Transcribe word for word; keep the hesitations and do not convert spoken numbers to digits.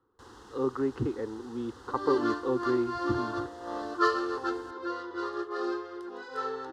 Earl Grey cake and with coupled with Earl Grey tea.